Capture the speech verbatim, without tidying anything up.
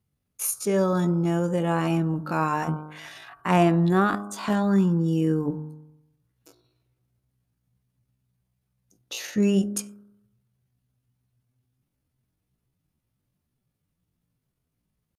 still and know that I am God. I am not telling you treat